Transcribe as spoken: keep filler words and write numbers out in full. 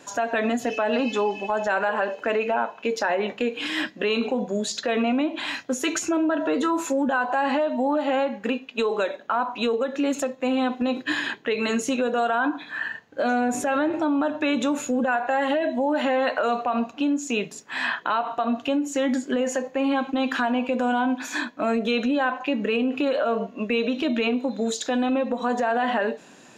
नाश्ता करने से पहले, जो बहुत ज़्यादा हेल्प करेगा आपके चाइल्ड के ब्रेन को बूस्ट करने में। तो सिक्स नंबर पे जो फूड आता है वो है ग्रीक योगर्ट। आप योगर्ट ले सकते हैं अपने प्रेगनेंसी के दौरान। सेवेंथ uh, नंबर पे जो फूड आता है वो है पम्पकिन uh, सीड्स। आप पम्पकिन सीड्स ले सकते हैं अपने खाने के दौरान। uh, ये भी आपके ब्रेन के बेबी uh, के ब्रेन को बूस्ट करने में बहुत ज़्यादा हेल्प